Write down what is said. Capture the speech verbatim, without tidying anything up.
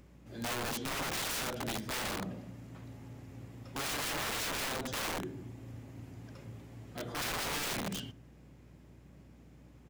and there was not there to be found. Wherefore I say unto you, I call names,